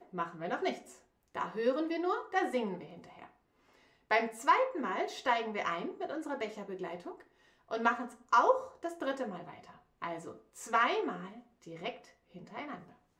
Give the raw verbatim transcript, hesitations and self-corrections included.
machen wir noch nichts. Da hören wir nur, da singen wir hinterher. Beim zweiten Mal steigen wir ein mit unserer Becherbegleitung und machen es auch das dritte Mal weiter. Also zweimal direkt hintereinander.